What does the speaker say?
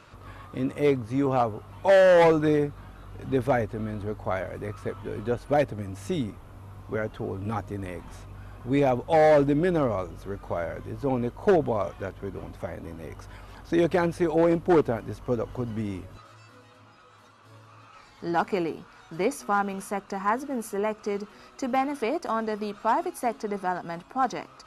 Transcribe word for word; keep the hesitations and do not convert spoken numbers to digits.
In eggs you have all the, the vitamins required, except just vitamin C, we are told, not in eggs. We have all the minerals required. It's only cobalt that we don't find in eggs. So you can see how important this product could be. Luckily, this farming sector has been selected to benefit under the Private Sector Development Project,